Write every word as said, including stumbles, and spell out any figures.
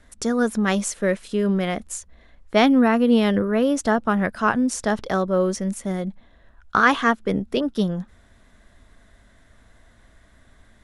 still as mice for a few minutes. Then Raggedy Ann raised up on her cotton-stuffed elbows and said, "I have been thinking."